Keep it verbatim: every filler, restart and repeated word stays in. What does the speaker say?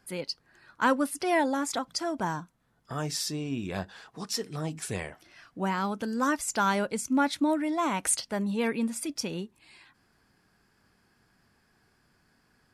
it. I was there last October. I see. Uh, what's it like there? Well, the lifestyle is much more relaxed than here in the city.